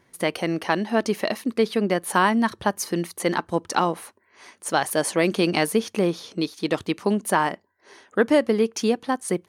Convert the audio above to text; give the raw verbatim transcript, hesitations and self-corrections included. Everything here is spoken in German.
erkennen kann, hört die Veröffentlichung der Zahlen nach Platz fünfzehn abrupt auf. Zwar ist das Ranking ersichtlich, nicht jedoch die Punktzahl. Ripple belegt hier Platz siebzehn.